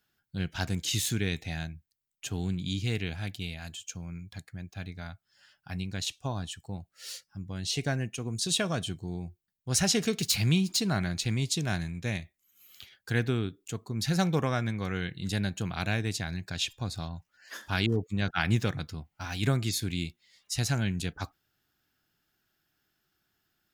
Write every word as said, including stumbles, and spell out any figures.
받은 기술에 대한 좋은 이해를 하기에 아주 좋은 다큐멘터리가 아닌가 싶어 가지고 한번 시간을 조금 쓰셔 가지고, 뭐 사실 그렇게 재미있진 않아요. 재미있진 않은데 그래도 조금 세상 돌아가는 거를 이제는 좀 알아야 되지 않을까 싶어서, 바이오 분야가 아니더라도 아 이런 기술이 세상을 이제 바